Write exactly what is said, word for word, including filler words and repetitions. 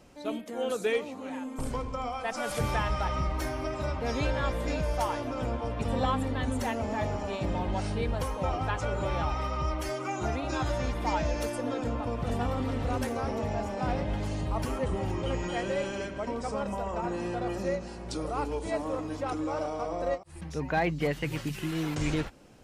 संपूर्ण देश में that has been banned by India. The Arena Free Fire. It's a last man standing type of game or what gamers call Battle Royale. Arena Free Fire. It's similar to अब से कुछ minute पहले बड़ी खबर सरकार की तरफ से राष्ट्रीय सुरक्षा पर खतरे। तो गाइस जैसे कि पिछली वीडियो